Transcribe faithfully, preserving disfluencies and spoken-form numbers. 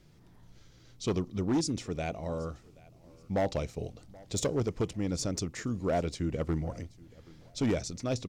So the the reasons for that are multifold. To start with, it puts me in a sense of true gratitude every morning. So yes, it's nice to